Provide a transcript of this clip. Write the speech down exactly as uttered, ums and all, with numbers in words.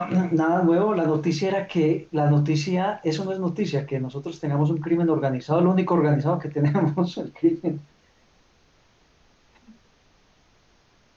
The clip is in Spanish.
Nada nuevo, la noticia era que la noticia, eso no es noticia, que nosotros tengamos un crimen organizado, lo único organizado que tenemos, el crimen.